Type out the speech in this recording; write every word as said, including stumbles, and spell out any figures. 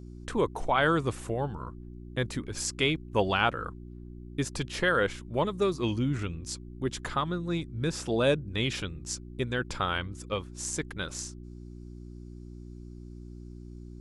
To acquire the former and to escape the latter is to cherish one of those illusions which commonly misled nations in their times of sickness.